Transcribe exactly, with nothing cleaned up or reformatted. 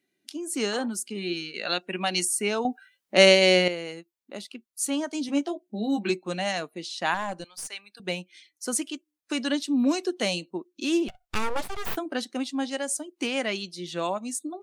quinze anos que ela permaneceu, é, acho que sem atendimento ao público, né? Fechado, não sei muito bem. Só sei que foi durante muito tempo. E uma geração, praticamente uma geração inteira aí de jovens não